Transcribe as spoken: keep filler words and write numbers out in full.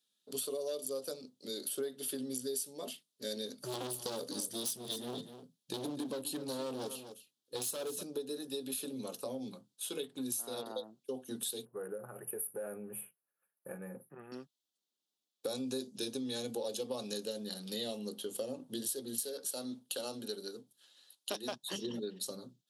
Bu sıralar zaten e, sürekli film izleyesim var. Yani her hafta izleyesim geliyor. Dedim bir bakayım neler var. Esaretin Bedeli diye bir film var, tamam mı? Sürekli listelerde çok yüksek böyle. Herkes beğenmiş. Yani hı-hı. Ben de dedim yani bu acaba neden, yani neyi anlatıyor falan. Bilse bilse sen Kenan bilir dedim. Gelin söyleyeyim dedim sana.